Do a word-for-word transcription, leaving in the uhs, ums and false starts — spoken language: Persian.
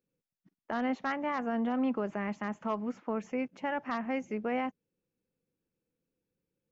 دانشمندی از آنجا میگذشت. از طاووس پرسید: چرا پرهای زیبایت